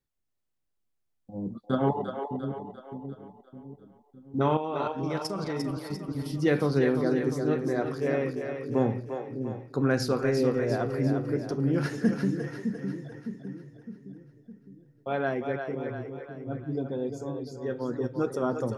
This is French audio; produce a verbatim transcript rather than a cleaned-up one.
Non, non, hier soir, j'ai- je me suis je me suis dit, attends, j'allais regarder des notes, mais après, bon, comme la soirée a pris une autre tournure, voilà, exactement. Pas plus intéressant. Je me suis dit, ah bon, Death Note, ça va attendre.